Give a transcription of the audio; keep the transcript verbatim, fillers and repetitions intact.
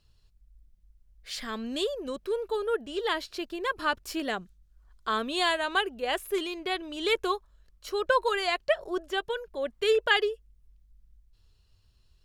সামনেই নতুন কোনও ডিল আসছে কিনা ভাবছিলাম। আমি আর আমার গ্যাস সিলিণ্ডার মিলে তো ছোট করে একটা উদযাপন করতেই পারি।